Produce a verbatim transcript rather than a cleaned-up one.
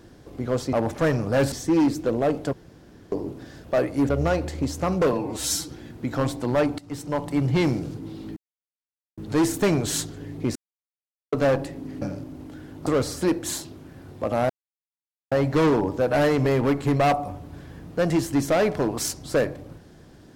because our friend Leslie sees the light of the world. But if at night he stumbles because the light is not in him, these things he says that Lazarus sleeps, but I, I go that I may wake him up. Then his disciples said,